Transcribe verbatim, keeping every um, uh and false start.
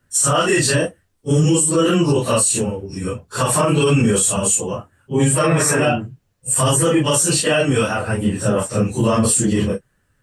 Sadece omuzların rotasyonu oluyor. Kafan dönmüyor sağa sola. O yüzden mesela fazla bir basınç gelmiyor herhangi bir taraftan, kulağına su girmedi.